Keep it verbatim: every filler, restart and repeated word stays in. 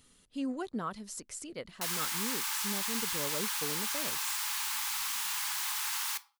He would not have succeeded had not Mewks met him the doorway full in the face.